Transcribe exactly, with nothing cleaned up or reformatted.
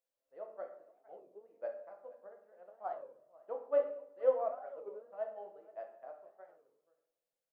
Sale prices won't believe at Castle Furniture and Appliances. Don't wait. Sale offer limited time only at Castle Furniture.